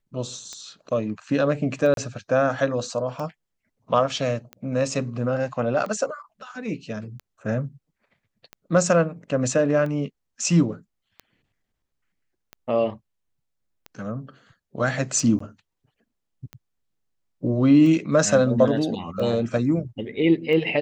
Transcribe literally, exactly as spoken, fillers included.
بص طيب، في اماكن كتير أنا سافرتها حلوه الصراحه. ما اعرفش هتناسب دماغك ولا لا، بس انا هوضح عليك يعني، فاهم؟ مثلا كمثال يعني سيوه. اه. تمام. واحد سيوه. ومثلا انا اول مره برضو اسمع آه، عنها. الفيوم. طب ايه ال- ايه الحلو